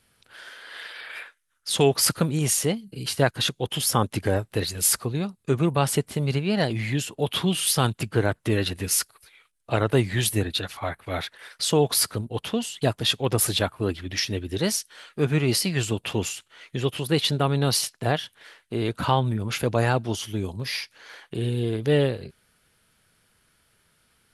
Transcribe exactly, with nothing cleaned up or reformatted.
Soğuk sıkım iyisi işte yaklaşık otuz santigrat derecede sıkılıyor. Öbür bahsettiğim Riviera yüz otuz santigrat derecede sıkılıyor. Arada yüz derece fark var. Soğuk sıkım otuz, yaklaşık oda sıcaklığı gibi düşünebiliriz. Öbürü ise yüz otuz. yüz otuzda içinde amino asitler e, kalmıyormuş ve bayağı bozuluyormuş. E, ve